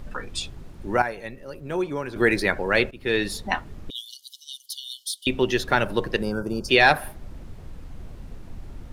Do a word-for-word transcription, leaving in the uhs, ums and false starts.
fruit. Right, and like know what you own is a great example, right? Because yeah. people just kind of look at the name of an E T F